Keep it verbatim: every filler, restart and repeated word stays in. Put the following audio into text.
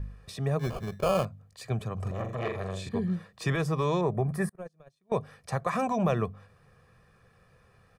열심히 하고 있으니까 지금처럼 더 예쁘게 봐주시고 집에서도 몸짓을 하지 마시고 자꾸 한국말로